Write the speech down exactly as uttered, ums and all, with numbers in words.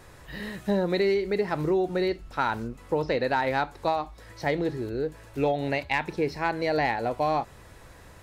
ไม่ได้ไม่ได้ทำรูปไม่ได้ผ่านโปรเซสใดๆครับก็ใช้มือถือลงในแอปพลิเคชันเนี่ยแหละแล้วก็